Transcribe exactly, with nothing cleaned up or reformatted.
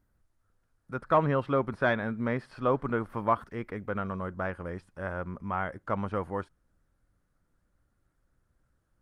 Dat kan heel slopend zijn en het meest slopende verwacht ik, ik ben er nog nooit bij geweest, um, maar ik kan me zo voorstellen.